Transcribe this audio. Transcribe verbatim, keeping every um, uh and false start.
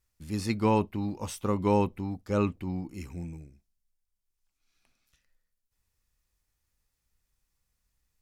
Vizigótů, Ostrogótů, Keltů i Hunů.